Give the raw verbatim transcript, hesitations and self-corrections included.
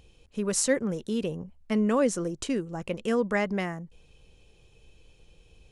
He was certainly eating, and noisily too, like an ill-bred man.